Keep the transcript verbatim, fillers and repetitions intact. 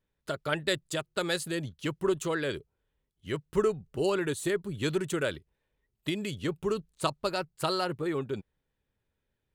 ఇంతకంటే చెత్త మెస్ నేను ఎప్పుడూ చూడలేదు. ఎప్పుడూ బోలెడు సేపు ఎదురుచూడాలి, తిండి ఎప్పుడూ చప్పగా చల్లారిపోయి ఉంటుంది.